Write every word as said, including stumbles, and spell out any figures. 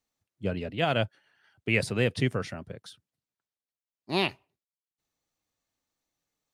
yada, yada, yada. But yeah, so they have two first round picks. Mm.